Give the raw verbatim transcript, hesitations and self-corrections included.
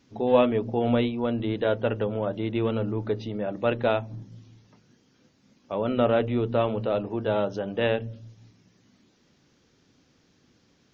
kowa mai komai wanda ya datar da mu a daidai wannan lokaci mai albarka a wannan radiyo tamu ta Alhuda Zandar